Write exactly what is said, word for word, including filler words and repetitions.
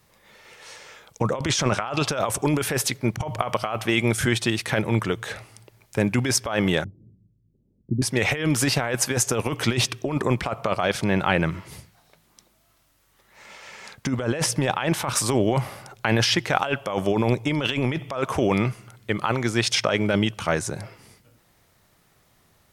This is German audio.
Und ob ich schon radelte auf unbefestigten Pop-up-Radwegen, fürchte ich kein Unglück. Denn du bist bei mir. Du bist mir Helm, Sicherheitsweste, Rücklicht und unplattbar Reifen in einem. Du überlässt mir einfach so eine schicke Altbauwohnung im Ring mit Balkon im Angesicht steigender Mietpreise.